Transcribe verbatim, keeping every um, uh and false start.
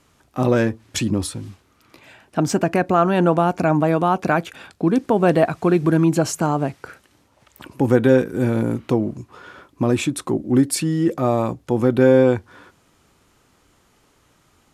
ale přínosem. Tam se také plánuje nová tramvajová trať. Kudy povede a kolik bude mít zastávek? Povede e, tou Malešickou ulicí a povede